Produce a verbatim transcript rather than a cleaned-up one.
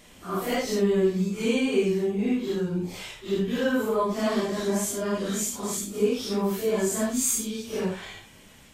En fait, euh, l'idée est venue de, de deux volontaires internationaux de réciprocité qui ont fait un service civique